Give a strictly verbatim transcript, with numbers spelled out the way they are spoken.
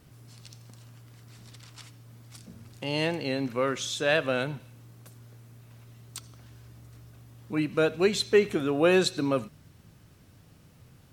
And in verse seven, we but we speak of the wisdom of